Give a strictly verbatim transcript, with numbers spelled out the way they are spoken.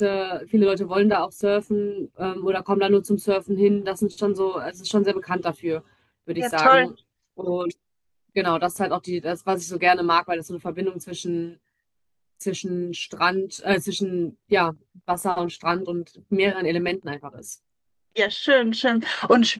Leute, viele Leute wollen da auch surfen ähm, oder kommen da nur zum Surfen hin. Das ist schon so, es ist schon sehr bekannt dafür, würde ich ja, sagen. Toll. Und genau, das ist halt auch die, das, was ich so gerne mag, weil das so eine Verbindung zwischen, zwischen Strand, äh, zwischen ja, Wasser und Strand und mehreren Elementen einfach ist. Ja, schön, schön. Und